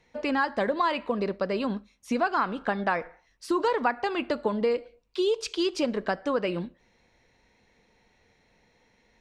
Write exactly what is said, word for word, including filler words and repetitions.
தினால் தடுமாறிக் கொண்டிருப்பதையும் சிவகாமி கண்டாள். சுகர் வட்டமிட்டு கொண்டு கீச் கீச் என்று கத்துவதையும்